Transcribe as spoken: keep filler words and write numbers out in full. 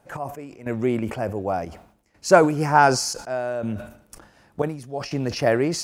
coffee in a really clever way. So he has, um, when he's washing the cherries,